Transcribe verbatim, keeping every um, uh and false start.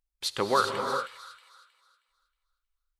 to work.